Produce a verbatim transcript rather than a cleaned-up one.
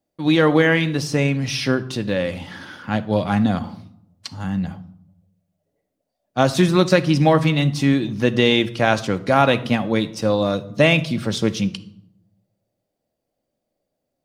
We are wearing the same shirt today. I, well, I know. I know. Uh, Susan looks like he's morphing into the Dave Castro. God, I can't wait till... Uh, thank you for switching.